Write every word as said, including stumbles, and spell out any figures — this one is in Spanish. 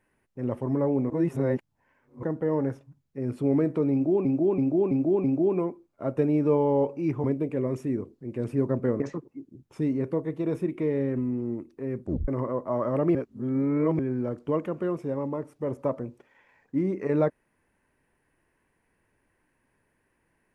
en la Fórmula Uno. Dice, campeones, en su momento ningún, ningún, ningún, ningún, ninguno ha tenido hijos, momento en que lo han sido, en que han sido campeones. Eso, sí, ¿y esto qué quiere decir? Que mm, eh, bueno, a- a- ahora mismo lo- el actual campeón se llama Max Verstappen y él